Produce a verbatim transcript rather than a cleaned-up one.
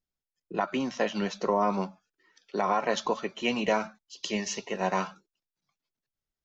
La pinza es nuestro amo, la garra escoge quién irá y quién se quedará.